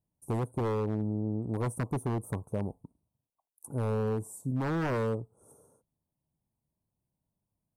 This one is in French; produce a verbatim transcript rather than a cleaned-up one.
C'est-à-dire qu'on on reste un peu sur notre faim, clairement. Euh, sinon, euh,